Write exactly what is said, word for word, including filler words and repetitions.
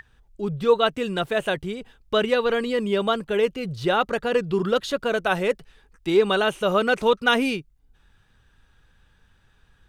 उद्योगातील नफ्यासाठी पर्यावरणीय नियमांकडे ते ज्या प्रकारे दुर्लक्ष करत आहेत ते मला सहनच होत नाही.